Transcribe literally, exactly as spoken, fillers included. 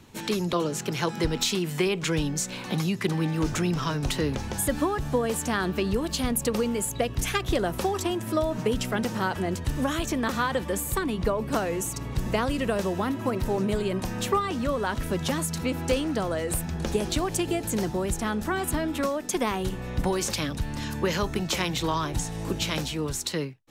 fifteen dollars can help them achieve their dreams, and you can win your dream home too. Support Boys Town for your chance to win this spectacular fourteenth floor beachfront apartment right in the heart of the sunny Gold Coast. Valued at over one point four million dollars, try your luck for just fifteen dollars. Get your tickets in the Boys Town prize home draw today. Boys Town, we're helping change lives. Could change yours too.